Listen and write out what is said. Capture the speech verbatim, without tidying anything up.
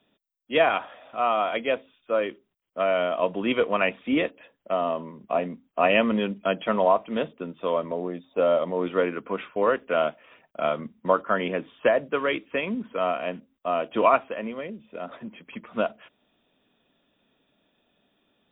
Yeah, uh, I guess I uh, I'll believe it when I see it. Um, I'm I am an eternal optimist, and so I'm always uh, I'm always ready to push for it. Uh, um, Mark Carney has said the right things, uh, and uh, to us, anyways, uh, to people that